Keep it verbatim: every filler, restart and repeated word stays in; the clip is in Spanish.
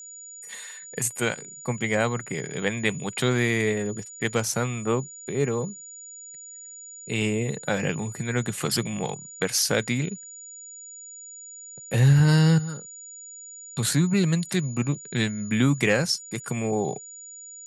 Está complicada porque depende mucho de lo que esté pasando, pero, eh, a ver, algún género que fuese como versátil. Ah, posiblemente el, blu- el bluegrass, que es como